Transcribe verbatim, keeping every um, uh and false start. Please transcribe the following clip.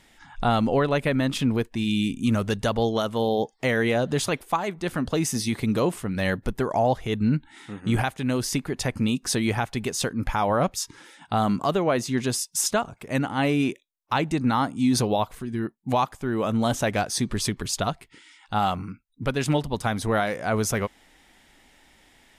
Um, or like I mentioned with the, you know, the double level area, there's like five different places you can go from there, but they're all hidden. Mm-hmm. You have to know secret techniques, or you have to get certain power-ups. Um, otherwise, you're just stuck. And I I did not use a walkthrough walkthrough unless I got super, super stuck. Um, but there's multiple times where I, I was like,